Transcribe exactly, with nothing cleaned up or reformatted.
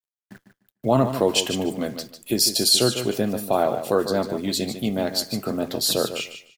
One approach to movement is to search within the file, for example using Emacs incremental search.